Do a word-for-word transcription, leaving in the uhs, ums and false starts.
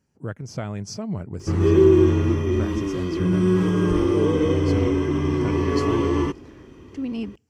reconciling somewhat with Caesar. Francis ends her. So, do we need